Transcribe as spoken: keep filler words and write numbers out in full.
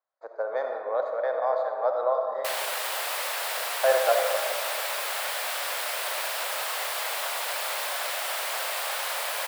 في التربية من الولاد شوية اللي هو عشان الولاد اللي هو ايه خير كفة.